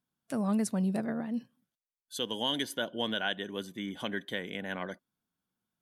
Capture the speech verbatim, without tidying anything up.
The longest one you've ever run? So the longest that one that I did was the one hundred K in Antarctica.